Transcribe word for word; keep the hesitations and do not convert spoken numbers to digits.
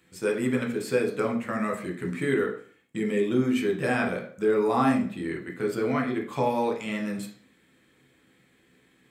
So that even if it says don't turn off your computer, you may lose your data. They're lying to you because they want you to call in and